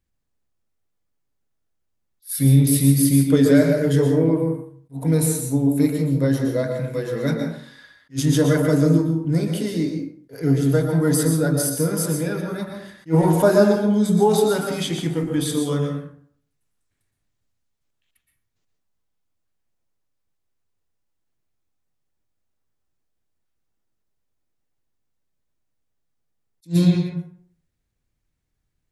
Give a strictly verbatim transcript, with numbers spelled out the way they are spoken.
Sim, sim, sim, pois é, eu já vou, vou começar, vou ver quem vai jogar, quem não vai jogar. E a gente já vai fazendo, nem que a gente vai conversando à distância mesmo, né? Eu vou fazendo um esboço da ficha aqui para a pessoa, né? Sim,